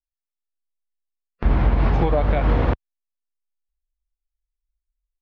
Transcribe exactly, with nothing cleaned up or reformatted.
Furaca.